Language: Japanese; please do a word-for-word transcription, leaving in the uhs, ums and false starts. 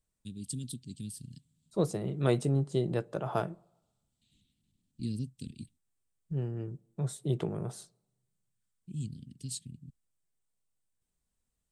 やっぱいちまんちょっとできますよね。そうですね。まあ、いちにちだったら、はい。いや、だったらいい。うん、いいと思います。いいな、確かに。